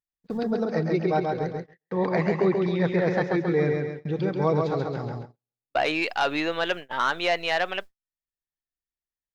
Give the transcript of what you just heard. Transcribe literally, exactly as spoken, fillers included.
तो मैं मतलब एनबीए की बात करें तो ऐसी कोई टीम या फिर ऐसा कोई प्लेयर जो तुम्हें बहुत अच्छा लगता हो? भाई अभी तो मतलब नाम याद नहीं आ रहा, मतलब